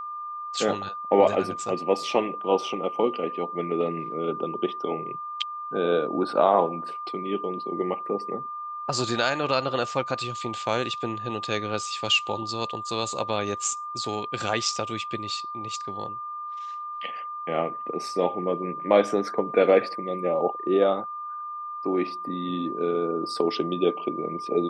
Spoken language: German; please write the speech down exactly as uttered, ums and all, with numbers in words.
Das ist ja, schon eine, aber eine also, also was schon, was schon erfolgreich, auch wenn du dann, äh, dann Richtung äh, U S A und Turniere und so gemacht hast, ne? Also den einen oder anderen Erfolg hatte ich auf jeden Fall. Ich bin hin und her gereist, ich war sponsort und sowas, aber jetzt so reich dadurch bin ich nicht geworden. Ja, das ist auch immer so, meistens kommt der Reichtum dann ja auch eher durch die äh, Social Media Präsenz. Also